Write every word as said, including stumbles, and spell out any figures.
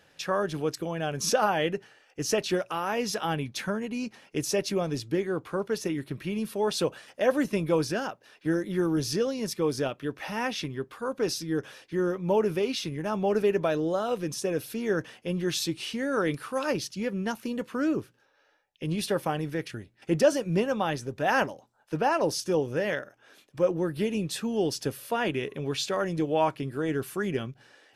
charge of what's going on inside. It sets your eyes on eternity. It sets you on this bigger purpose that you're competing for. So everything goes up. Your, your resilience goes up, your passion, your purpose, your, your motivation. You're now motivated by love instead of fear, and you're secure in Christ. You have nothing to prove, and you start finding victory. It doesn't minimize the battle. The battle's still there, but we're getting tools to fight it, and we're starting to walk in greater freedom.